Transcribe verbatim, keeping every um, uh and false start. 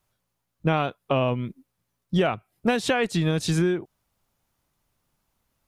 那嗯 ，Yeah， 那下一集呢，其实